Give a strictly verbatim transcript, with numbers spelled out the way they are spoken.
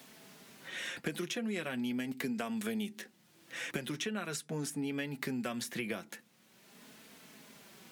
Pentru ce nu era nimeni când am venit? Pentru ce n-a răspuns nimeni când am strigat?